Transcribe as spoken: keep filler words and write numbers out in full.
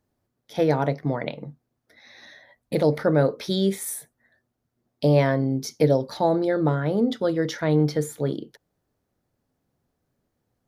chaotic morning. It'll promote peace and it'll calm your mind while you're trying to sleep.